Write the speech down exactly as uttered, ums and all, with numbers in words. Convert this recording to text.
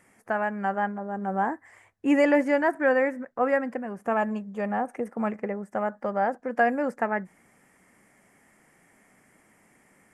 Estaba nada, nada, nada. Y de los Jonas Brothers, obviamente me gustaba Nick Jonas, que es como el que le gustaba a todas, pero también me gustaba